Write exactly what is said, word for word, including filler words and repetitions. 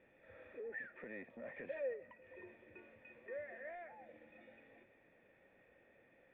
It's pretty knackered.